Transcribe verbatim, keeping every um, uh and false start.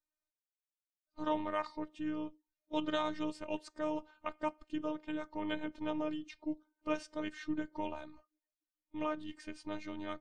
Hrom rachotil, odrážel se od skal a kapky velké jako nehet na malíčku pleskaly všude kolem. Mladík se snažil nějak